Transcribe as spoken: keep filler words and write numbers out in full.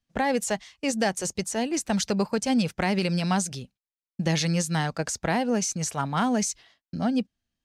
Справиться и сдаться специалистам, чтобы хоть они вправили мне мозги. Даже не знаю, как справилась, не сломалась, но не